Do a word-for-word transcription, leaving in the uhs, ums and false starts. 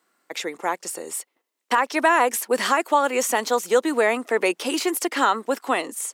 manufacturing practices. Pack your bags with high-quality essentials you'll be wearing for vacations to come with Quince.